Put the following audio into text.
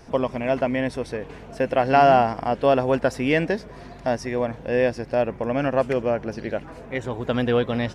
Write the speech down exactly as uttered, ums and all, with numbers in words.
Por lo general también eso se, se traslada a todas las vueltas siguientes, así que bueno, la idea es estar por lo menos rápido para clasificar. Eso justamente voy con eso.